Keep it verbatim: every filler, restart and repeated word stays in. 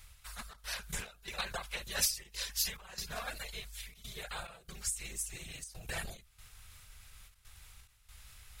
The Grand d'Arcadia chez, chez Brajlon. Et puis, euh, donc, c'est, c'est son dernier